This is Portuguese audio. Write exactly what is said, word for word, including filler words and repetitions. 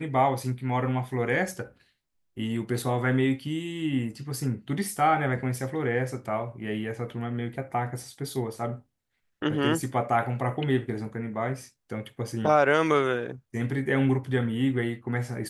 canibal, assim, que mora numa floresta. E o pessoal vai meio que, tipo assim, turistar, né? Vai conhecer a floresta e tal. E aí essa turma meio que ataca essas pessoas, sabe? Só que eles, Uhum. tipo, atacam pra comer, porque eles são canibais. Então, tipo assim, Caramba, velho. sempre é um grupo de amigos, aí começa,